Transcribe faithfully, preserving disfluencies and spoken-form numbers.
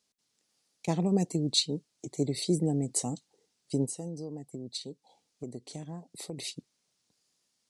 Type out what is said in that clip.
Carlo Matteucci était le fils d'un médecin, Vincenzo Matteucci, et de Chiara Folfi.